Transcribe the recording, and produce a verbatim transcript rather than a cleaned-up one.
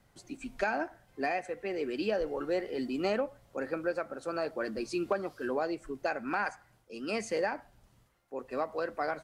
justificada, la A F P debería devolver el dinero. Por ejemplo, esa persona de cuarenta y cinco años que lo va a disfrutar más en esa edad, porque va a poder pagar